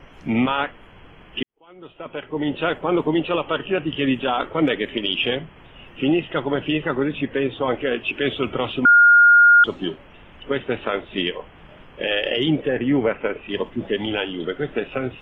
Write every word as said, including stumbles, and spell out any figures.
Ma che quando sta per cominciare, quando comincia la partita ti chiedi già quando è che finisce? Finisca come finisca, così ci penso anche, ci penso il prossimo non so più. Questo è San Siro, eh, è Inter-Juve a San Siro più che Milan-Juve, questo è San Siro.